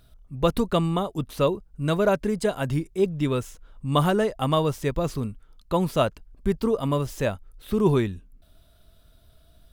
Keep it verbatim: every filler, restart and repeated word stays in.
बथुकम्मा उत्सव नवरात्रीच्या आधी एक दिवस महालय अमावस्येपासून कंसात पितृ अमावस्या सुरू होईल.